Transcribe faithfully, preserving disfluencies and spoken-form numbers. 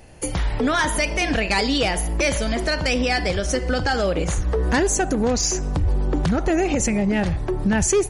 No acepten regalías, es una estrategia de los explotadores. Alza tu voz, no te dejes engañar. Naciste